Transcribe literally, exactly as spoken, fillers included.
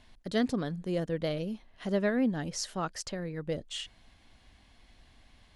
A gentleman, the other day, had a very nice fox-terrier bitch.